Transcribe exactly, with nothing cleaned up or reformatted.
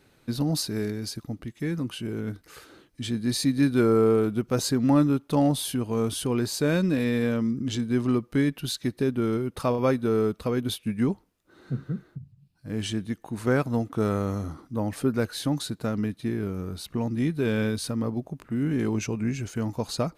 maison, c'est c'est compliqué. Donc j'ai j'ai décidé de, de passer moins de temps sur, euh, sur les scènes et euh, j'ai développé tout ce qui était de travail de, travail de studio. Mhm. Et j'ai découvert donc euh, dans le feu de l'action que c'était un métier euh, splendide et ça m'a beaucoup plu et aujourd'hui je fais encore ça.